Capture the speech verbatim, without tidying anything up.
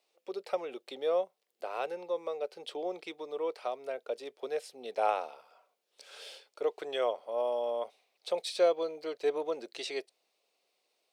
뿌듯함을 느끼며 나는 것만 같은 좋은 기분으로 다음 날까지 보냈습니다. 그렇군요. 어, 청취자분들 대부분 느끼시겠